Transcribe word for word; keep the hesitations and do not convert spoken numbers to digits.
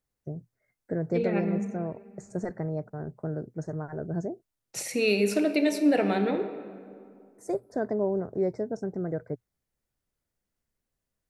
¿sí? Pero un tiempo también Claro. esto, esta cercanía con, con los, los hermanos, ¿no es así? Sí, ¿solo tienes un hermano? Sí, solo tengo uno y de hecho es bastante mayor que yo.